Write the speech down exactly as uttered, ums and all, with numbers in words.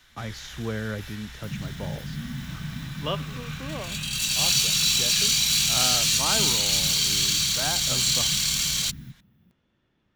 I swear I didn't touch my balls. Lovely. Oh, cool. Awesome. Jesse? Uh, my role is that of the